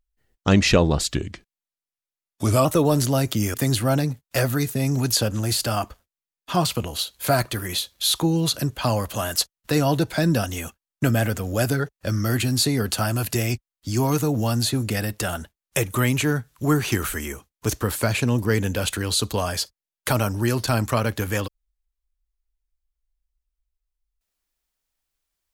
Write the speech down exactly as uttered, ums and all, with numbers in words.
I'm Shel Lustig. Without the ones like you, things running, everything would suddenly stop. Hospitals, factories, schools, and power plants, they all depend on you. No matter the weather, emergency, or time of day, you're the ones who get it done. At Grainger, we're here for you with professional-grade industrial supplies. Count on real-time product availability.